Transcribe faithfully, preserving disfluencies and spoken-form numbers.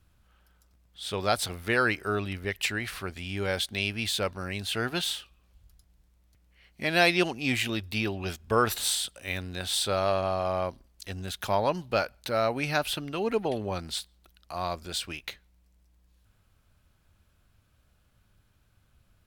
So that's a very early victory for the U S Navy submarine service. And I don't usually deal with births in this uh, in this column, but uh, we have some notable ones uh, this week.